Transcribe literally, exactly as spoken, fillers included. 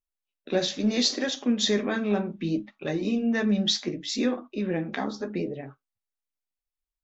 Les finestres conserven l'ampit, la llinda amb inscripció i brancals de pedra.